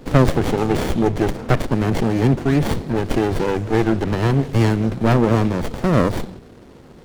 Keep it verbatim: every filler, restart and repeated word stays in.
Calls for service would just exponentially increase, which is a greater demand. And while we're on those calls,